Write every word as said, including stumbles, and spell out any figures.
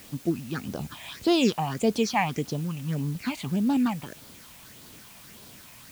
不一样的。所以呃，在接下来的节目里面，我们开始会慢慢的